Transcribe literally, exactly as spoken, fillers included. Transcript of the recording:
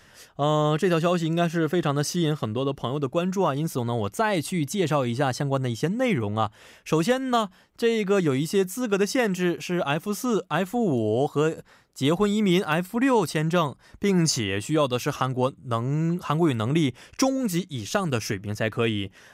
呃，这条消息应该是非常的吸引很多的朋友的关注啊，因此呢我再去介绍一下相关的一些内容啊。首先呢，这个有一些资格的限制是 F 四、F 五 和结婚移民 F 六 签证，并且需要的是韩国能韩国语能力中级以上的水平才可以。